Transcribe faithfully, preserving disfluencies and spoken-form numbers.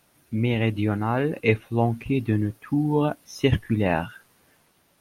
méridionale est flanquée d'une tour circulaire.